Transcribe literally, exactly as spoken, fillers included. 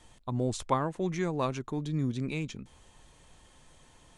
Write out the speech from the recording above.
a most powerful geological denuding agent.